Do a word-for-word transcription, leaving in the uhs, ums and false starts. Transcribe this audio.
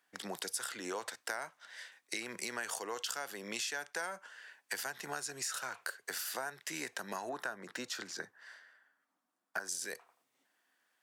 דמות, אתה צריך להיות אתה, עם, עם היכולות שלך ועם מי שאתה, הבנתי מה זה משחק, הבנתי את המהות האמיתית של זה. אז